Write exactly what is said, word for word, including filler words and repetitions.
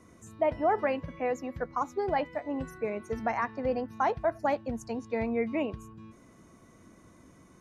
that your brain prepares you for possibly life-threatening experiences by activating fight or flight instincts during your dreams.